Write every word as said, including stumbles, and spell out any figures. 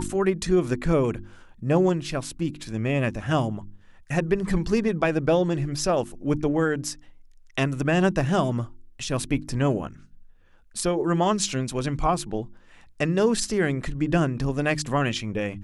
forty-two of the code, "No one shall speak to the man at the helm," had been completed by the bellman himself with the words, "And the man at the helm shall speak to no one." So remonstrance was impossible, and no steering could be done till the next varnishing day,